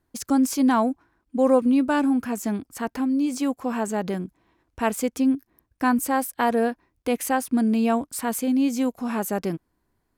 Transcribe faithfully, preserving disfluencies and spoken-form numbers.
विस्कन्सिनआव बरफनि बारहुंखाजों साथामनि जिउ खहा जादों, फारसेथिं कान्सास आरो टेक्सास मोन्नैयाव सासेनि जिउ खहा जादों।